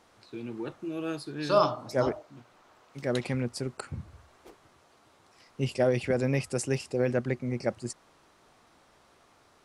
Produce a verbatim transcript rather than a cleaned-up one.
Soll ich noch warten oder soll ich... So, ich glaube, ich, glaub, ich komme nicht zurück. Ich glaube, ich werde nicht das Licht der Welt erblicken. Ich glaube, das